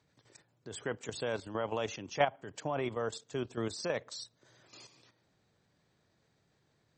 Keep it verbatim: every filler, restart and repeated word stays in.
The scripture says in Revelation chapter twenty, verse two through six,